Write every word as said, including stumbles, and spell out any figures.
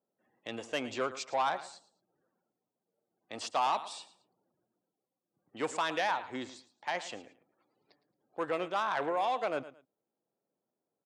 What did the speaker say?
and the thing jerks twice and stops, you'll find out who's passionate. We're going to die. We're all going to